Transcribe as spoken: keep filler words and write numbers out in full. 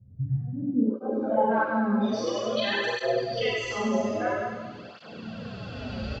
Avenue des Côtes d'Armor, quatre cents.